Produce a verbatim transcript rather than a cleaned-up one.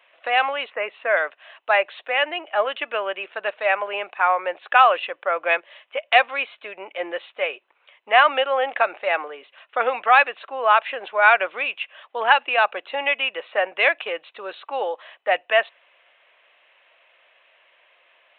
families they serve by expanding eligibility for the Family Empowerment Scholarship Program to every student in the state. Now middle-income families, for whom private school options were out of reach, will have the opportunity to send their kids to a school that best